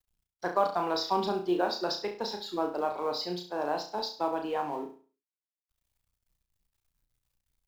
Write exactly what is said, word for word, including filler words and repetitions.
D'acord amb les fonts antigues, l'aspecte sexual de les relacions pederastes va variar molt.